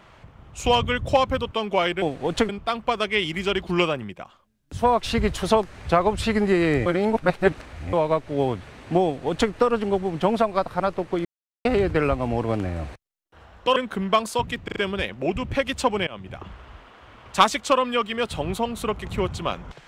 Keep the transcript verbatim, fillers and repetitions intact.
수확을 코앞에 뒀던 과일은 어쨌든 땅바닥에 이리저리 굴러다닙니다. 수확 시기 추석 작업 시기인데 인구 와갖고 뭐 어차피 떨어진 거 보면 정상가 하나도 없고 해야 될란가 모르겠네요. 떨은 금방 썩기 때문에 모두 폐기 처분해야 합니다. 자식처럼 여기며 정성스럽게 키웠지만